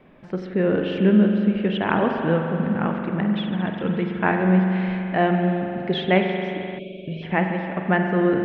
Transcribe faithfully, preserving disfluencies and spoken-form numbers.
das für schlimme psychische Auswirkungen auf die Menschen hat. Und ich frage mich, ähm, Geschlecht, ich weiß nicht, ob man so